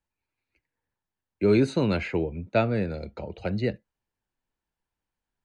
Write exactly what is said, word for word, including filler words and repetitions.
有一次呢，是我们单位呢搞团建，